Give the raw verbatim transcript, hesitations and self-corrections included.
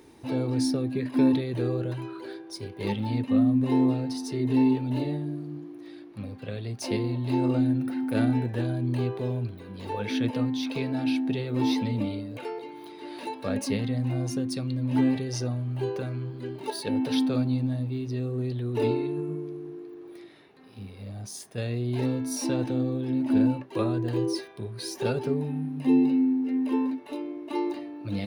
В высоких коридорах теперь не побывать тебе и мне. Мы пролетели лэнг, когда не помню ни большей точки наш привычный мир. Потеряно за темным горизонтом все то, что ненавидел и любил. И остается только падать в пустоту.